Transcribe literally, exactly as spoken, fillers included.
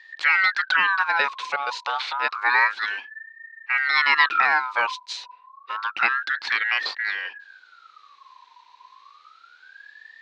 You need to turn to the left from the station at Volazi. I'm needed at home first. Then you come to Kirmesny.